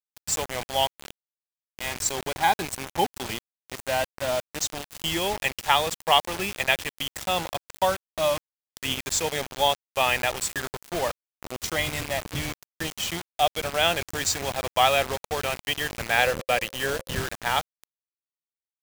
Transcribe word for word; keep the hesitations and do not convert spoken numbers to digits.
so long. And so what happens, and hopefully, is that uh, this will heal and callus properly and actually become a part of the, the Sauvignon Blanc vine that was here before. We'll train in that new green shoot up and around, and pretty soon we'll have a bilateral port on vineyard in a matter of about a year, year and a half.